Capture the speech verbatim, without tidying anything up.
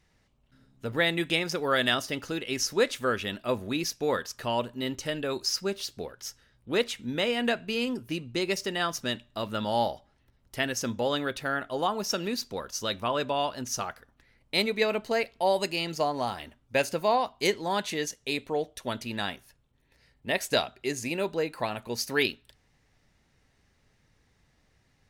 The brand new games that were announced include a Switch version of Wii Sports called Nintendo Switch Sports, which may end up being the biggest announcement of them all. Tennis and bowling return, along with some new sports like volleyball and soccer. And you'll be able to play all the games online. Best of all, it launches April twenty-ninth. Next up is Xenoblade Chronicles three.